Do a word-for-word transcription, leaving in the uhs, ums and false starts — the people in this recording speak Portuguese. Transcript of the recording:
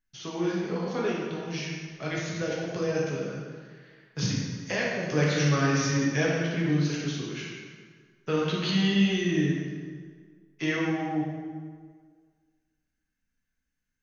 Pessoas, é o que eu falei, em tons de agressividade completa. Assim, é complexo demais e é muito perigoso essas pessoas. Tanto que eu.